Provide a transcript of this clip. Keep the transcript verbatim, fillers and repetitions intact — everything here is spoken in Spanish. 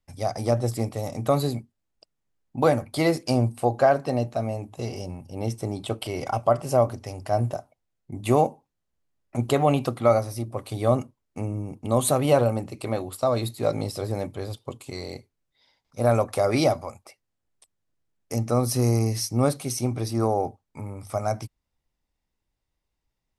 Ya, ya te estoy entendiendo. Entonces, bueno, quieres enfocarte netamente en, en este nicho que aparte es algo que te encanta. Yo, qué bonito que lo hagas así, porque yo mm, no sabía realmente qué me gustaba. Yo estudié administración de empresas porque era lo que había, ponte. Entonces, no es que siempre he sido mm, fanático.